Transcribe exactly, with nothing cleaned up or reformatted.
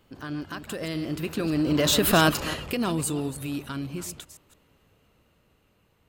An aktuellen Entwicklungen in der Schifffahrt genauso wie an Historie.